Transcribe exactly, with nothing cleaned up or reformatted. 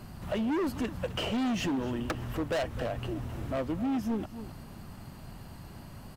I used it occasionally for backpacking. Now the reason